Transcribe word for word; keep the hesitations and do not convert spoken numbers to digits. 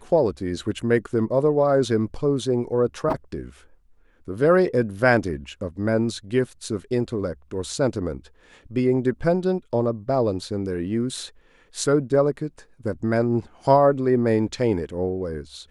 qualities which make them otherwise imposing or attractive. The very advantage of men's gifts of intellect or sentiment being dependent on a balance in their use, so delicate that men hardly maintain it always.